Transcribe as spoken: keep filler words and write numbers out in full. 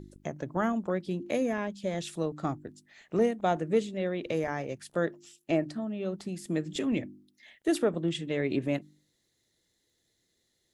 at the groundbreaking A I Cash Flow Conference, led by the visionary A I expert Antonio T. Smith Junior This revolutionary event